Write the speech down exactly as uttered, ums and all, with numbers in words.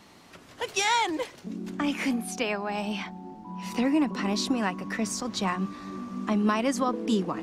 Again! I couldn't stay away. If they're gonna punish me like a crystal gem, I might as well be one.